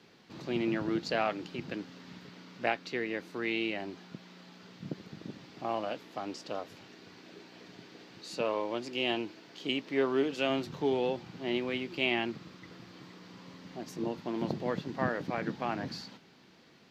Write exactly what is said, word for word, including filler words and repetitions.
cleaning your roots out and keeping bacteria free and all that fun stuff. So once again, keep your root zones cool any way you can. That's the most, one of the most important part of hydroponics.